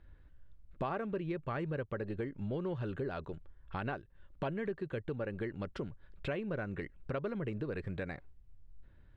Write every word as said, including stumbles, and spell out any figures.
பாரம்பரிய பாய்மரப் படகுகள் மோனோஹல்கள் ஆகும், ஆனால் பன்னடுக்கு கட்டுமரங்கள் மற்றும் ட்ரைமரான்கள் பிரபலமடைந்து வருகின்றன.